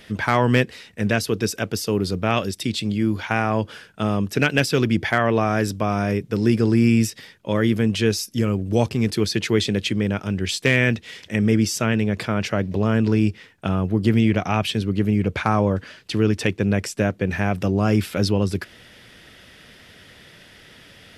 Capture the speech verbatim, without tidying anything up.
empowerment. And that's what this episode is about, is teaching you how um, to not necessarily be paralyzed by the legalese or even just, you know, walking into a situation that you may not understand and maybe signing a contract blindly. Uh, we're giving you the options. We're giving you the power to really take the next step and have the life as well as the